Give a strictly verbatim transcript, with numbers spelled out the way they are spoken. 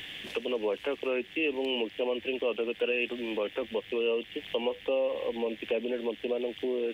गुरुत्वपूर्ण बैठक रही मुख्यमंत्री अध्यक्षतार बैठक बस समस्त मंत्री कैबिनेट मंत्री मान